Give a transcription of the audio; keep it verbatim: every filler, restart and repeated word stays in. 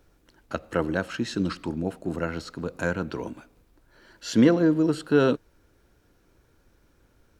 отправлявшийся на штурмовку вражеского аэродрома. Смелая вылазка